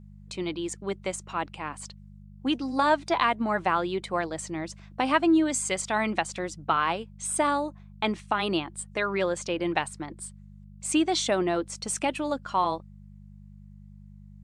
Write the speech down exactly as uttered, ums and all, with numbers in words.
opportunities with this podcast. We'd love to add more value to our listeners by having you assist our investors buy, sell, and finance their real estate investments. See the show notes to schedule a call